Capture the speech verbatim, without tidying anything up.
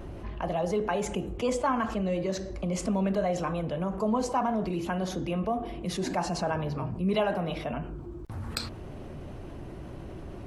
a través del país, que qué estaban haciendo ellos en este momento de aislamiento, ¿no? Cómo estaban utilizando su tiempo en sus casas ahora mismo. Y mira lo que me dijeron.